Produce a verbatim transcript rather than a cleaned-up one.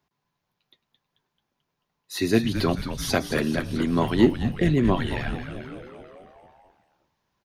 Ses habitants s'appellent les Moriers et les Morières.